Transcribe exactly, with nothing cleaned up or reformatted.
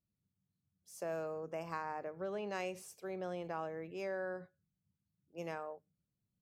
So they had a really nice three million dollars a year, you know,